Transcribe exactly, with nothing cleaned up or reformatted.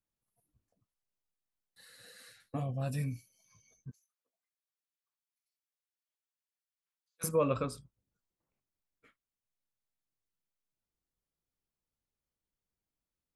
اه وبعدين. كسب ولا خسر؟